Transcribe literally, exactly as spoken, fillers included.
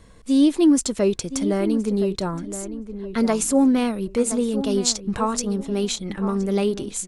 The evening was devoted to learning the new dance, and I saw Mary busily engaged imparting information among the ladies.